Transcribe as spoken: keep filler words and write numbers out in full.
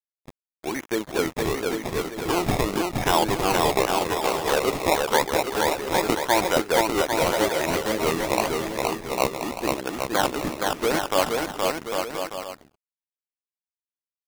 We think that